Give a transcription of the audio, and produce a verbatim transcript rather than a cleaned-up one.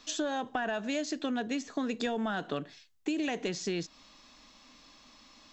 παραβίαση των αντίστοιχων δικαιωμάτων. Τι λέτε εσείς?